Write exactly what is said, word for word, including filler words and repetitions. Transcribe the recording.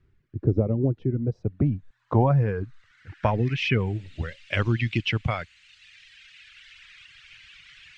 because I don't want you to miss a beat. Go ahead and follow the show wherever you get your podcast.